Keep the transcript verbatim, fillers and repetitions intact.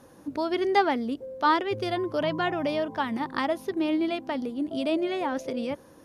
பூவிருந்தவல்லி பார்வைத்திறன் குறைபாடு உடையோருக்கான அரசு மேல்நிலைப் பள்ளியின் இடைநிலை ஆசிரியர்